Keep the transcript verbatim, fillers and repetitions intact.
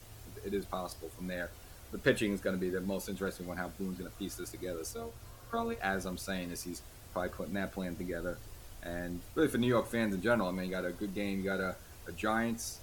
it is possible from there. The pitching is going to be the most interesting one, how Boone's going to piece this together. So probably, as I'm saying, is he's probably putting that plan together. And really for New York fans in general, I mean, you got a good game. You got a, a Giants